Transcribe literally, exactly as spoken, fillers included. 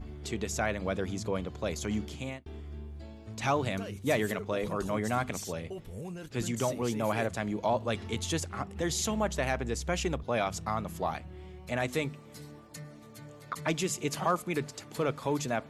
to deciding whether he's going to play. So you can't tell him, yeah, you're gonna play, or no, you're not gonna play, because you don't really know ahead of time. You all like it's just there's so much that happens, especially in the playoffs, on the fly. And I think I just it's hard for me to, to put a coach in that